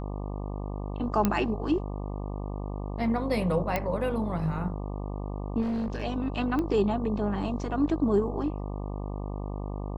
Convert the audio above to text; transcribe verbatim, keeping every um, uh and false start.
Em còn bảy buổi. Em đóng tiền đủ bảy buổi đó luôn rồi hả? Ừ, tụi em em đóng tiền á, bình thường là em sẽ đóng trước mười buổi.